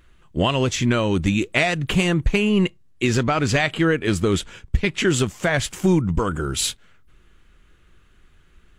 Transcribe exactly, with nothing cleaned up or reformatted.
Want to let you know the ad campaign is about as accurate as those pictures of fast food burgers.